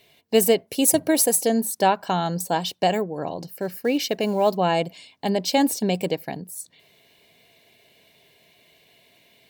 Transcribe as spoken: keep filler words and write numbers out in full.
Visit pieceofpersistence.com slash betterworld for free shipping worldwide and the chance to make a difference.